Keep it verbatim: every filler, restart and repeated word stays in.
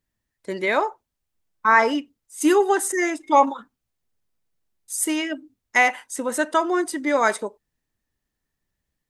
entendeu? Aí, se você toma, se, é, se você toma um antibiótico